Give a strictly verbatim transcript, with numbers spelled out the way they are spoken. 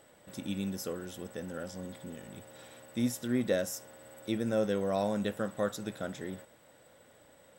to eating disorders within the wrestling community. These three deaths, even though they were all in different parts of the country,